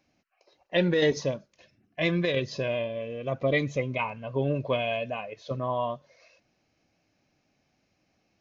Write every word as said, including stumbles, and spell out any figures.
E invece, e invece l'apparenza inganna. Comunque, dai, sono